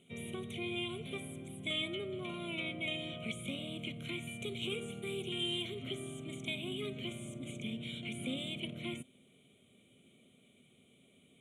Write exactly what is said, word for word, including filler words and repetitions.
Small tree on Christmas Day in the morning. Our Savior Christ and His Lady on Christmas Day, on Christmas Day. Our Savior Christ.